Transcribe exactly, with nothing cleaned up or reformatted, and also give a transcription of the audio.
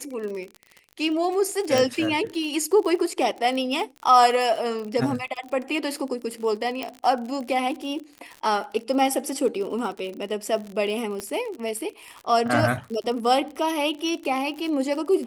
School में कि वो मुझसे जलती अच्छा। हैं कि इसको कोई कुछ कहता नहीं है, और अ, जब हाँ। हमें डांट पड़ती है तो इसको कोई कुछ बोलता नहीं है। अब वो क्या है कि अ, एक तो मैं सबसे छोटी हूँ वहाँ पे, मतलब सब बड़े हैं मुझसे वैसे। और हाँ। जो हाँ। मतलब वर्क का है कि क्या है कि मुझे अगर कुछ